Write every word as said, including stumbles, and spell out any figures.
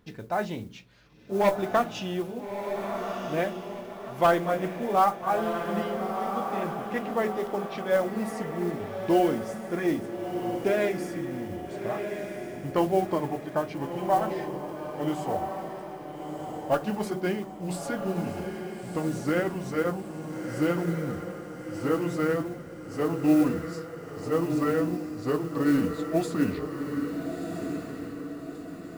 tá, gente? O aplicativo, né, vai manipular a linha do tempo. O que, que vai ter quando tiver um segundo, dois, três, dez segundos, tá? Então, voltando para o aplicativo aqui embaixo, olha só. Aqui você tem o segundo. Então, zero zero zero um, zero zero zero dois, zero zero zero três, ou seja,